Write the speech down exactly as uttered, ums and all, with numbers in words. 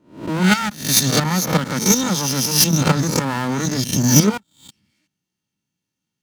una necesita más para Catina, porque son sindicales trabajadores del Quindío.